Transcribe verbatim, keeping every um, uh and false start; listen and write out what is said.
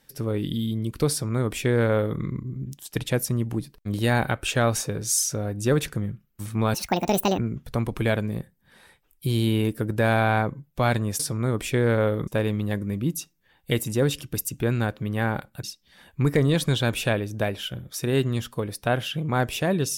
и никто со мной вообще встречаться не будет. Я общался с девочками в младшей школе, которые стали потом популярные. И когда парни со мной вообще стали меня гнобить, эти девочки постепенно от меня... Мы, конечно же, общались дальше. В средней школе, в старшей. Мы общались,